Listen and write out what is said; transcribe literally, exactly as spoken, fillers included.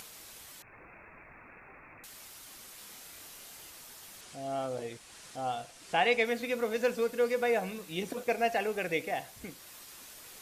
हाँ भाई। हाँ, सारे केमिस्ट्री के प्रोफेसर सोच रहे हो कि भाई हम ये सब करना चालू कर दे क्या?